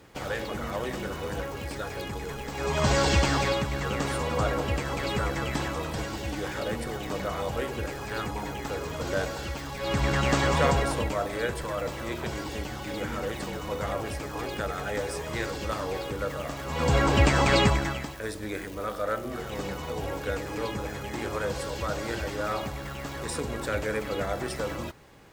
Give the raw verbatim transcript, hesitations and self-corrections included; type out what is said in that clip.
அதேமாதிரி அவைங்கிற கோயிலை இஸ்லாமிய أغير نعمة كالبلاد شعب الصومالية شواركية كدية حريتهم مقعبي سلمان كان عيا سحير ولها وكلها حزبي حملة قرن وكان يوم الحبية هنا الصومالية هيا يسوق متاجرين مقعبي سلمان